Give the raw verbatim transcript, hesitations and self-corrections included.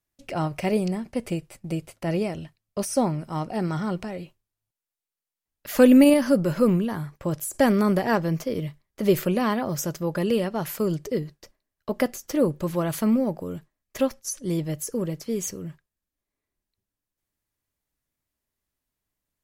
av Carina Petit dit Dariel och sång av Emma Hallberg. Följ med Hubbe Humla på ett spännande äventyr där vi får lära oss att våga leva fullt ut och att tro på våra förmågor trots livets orättvisor.